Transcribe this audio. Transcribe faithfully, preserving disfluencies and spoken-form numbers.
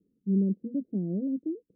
You mentioned a child, I think?